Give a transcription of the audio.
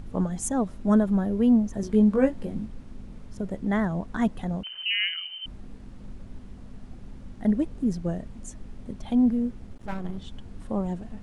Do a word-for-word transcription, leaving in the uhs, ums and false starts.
For myself, one of my wings has been broken, so that now I cannot. And with these words, the Tengu vanished forever.